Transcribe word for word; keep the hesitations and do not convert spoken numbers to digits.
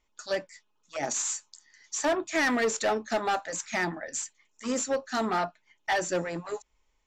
click yes. Some cameras don't come up as cameras. These will come up as a removable